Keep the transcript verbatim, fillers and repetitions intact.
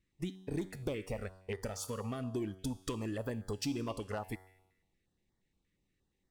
di Rick Baker e trasformando il tutto nell'evento cinematografico